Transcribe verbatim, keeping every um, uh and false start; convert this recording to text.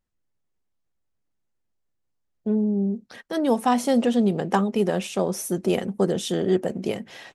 嗯，那你有发现就是你们当地的寿司店或者是日本店，